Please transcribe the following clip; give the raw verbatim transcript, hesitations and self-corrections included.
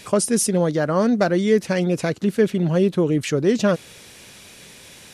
خواست سینماگران برای تعیین تکلیف فیلم‌های توقیف شده چند